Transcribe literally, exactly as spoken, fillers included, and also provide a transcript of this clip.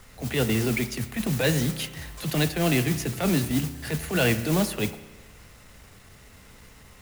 Accomplir des objectifs plutôt basiques, tout en nettoyant les rues de cette fameuse ville, Redfall arrive demain sur les